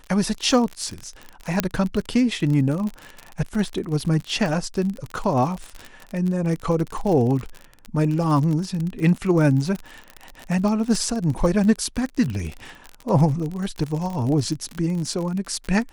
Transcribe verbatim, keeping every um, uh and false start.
I was at Schultz's. I had a complication, you know. At first it was my chest and a cough, and then I caught a cold, my lungs and influenza, and all of a sudden, quite unexpectedly. Oh, the worst of all was its being so unexpected.